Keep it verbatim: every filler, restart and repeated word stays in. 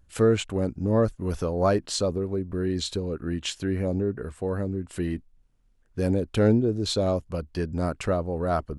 First went north with a light southerly breeze till it reached three hundred or four hundred feet. Then it turned to the south but did not travel rapidly.